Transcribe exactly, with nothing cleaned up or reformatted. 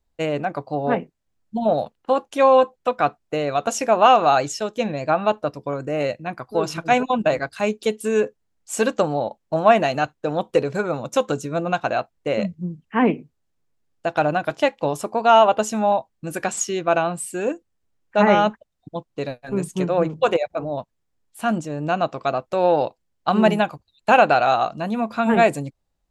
で、なんかこはい。う、もう東京とかって私がわーわー一生懸命頑張ったところで、なんかこう社うんうん。会問題が解決するとも思えないなって思ってる部分もちょっと自分の中であって、うんうん。はい。だからなんか結構そこが私も難しいバランスだはい。なと思ってるんうんですけど、うんうん。一方でやっぱもうさんじゅうななとかだと、あんうん。まりなんかダラダラ何も考はい。えずに